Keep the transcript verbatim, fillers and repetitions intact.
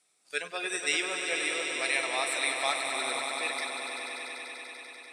பெரும்பகுதி தெய்வங்களையோ இந்த மாதிரியான வாசலையும் பார்க்கும்போது ரொம்ப பேருக்கு